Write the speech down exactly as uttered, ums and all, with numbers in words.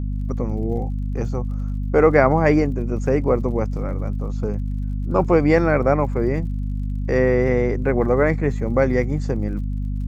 no hubo eso, pero quedamos ahí entre tercer y cuarto puesto, la verdad. Entonces no fue bien, la verdad no fue bien. Eh, recuerdo que la inscripción valía quince mil